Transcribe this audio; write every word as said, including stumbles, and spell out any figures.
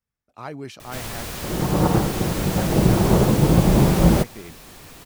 I wish I had decade